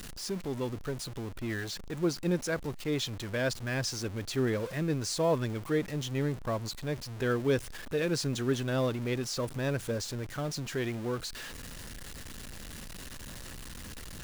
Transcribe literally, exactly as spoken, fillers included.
Simple though the principle appears, it was in its application to vast masses of material and in the solving of great engineering problems connected therewith that Edison's originality made itself manifest in the concentrating works